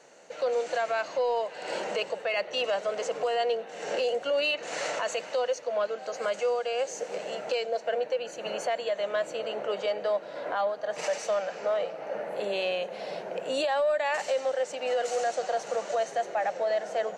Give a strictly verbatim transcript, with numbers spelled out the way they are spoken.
Con un trabajo de cooperativas donde se puedan in, incluir a sectores como adultos mayores y que nos permite visibilizar y además ir incluyendo a otras personas, ¿no? Y, y, y ahora hemos recibido algunas otras propuestas para poder ser